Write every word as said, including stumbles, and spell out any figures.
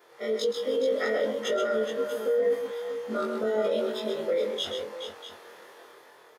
Educated at George Ford, Mumbai and Cambridge.